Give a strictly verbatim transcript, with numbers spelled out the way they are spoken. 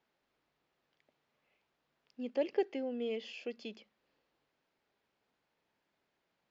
Не только ты умеешь шутить.